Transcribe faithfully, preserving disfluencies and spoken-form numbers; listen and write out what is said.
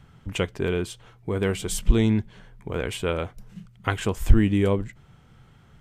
object it is, whether it's a spline, whether it's a actual three D object.